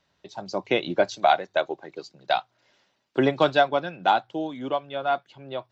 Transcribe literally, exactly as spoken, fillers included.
참석해 이같이 말했다고 밝혔습니다. 블링컨 장관은 나토 유럽연합 협력